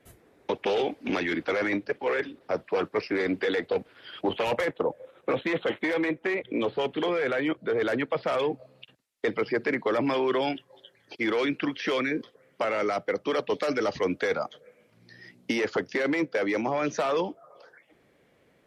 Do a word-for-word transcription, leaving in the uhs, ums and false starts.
votó mayoritariamente por el actual presidente electo, Gustavo Petro. Pero sí, efectivamente, nosotros desde el año, desde el año pasado, el presidente Nicolás Maduro giró instrucciones para la apertura total de la frontera. Y efectivamente habíamos avanzado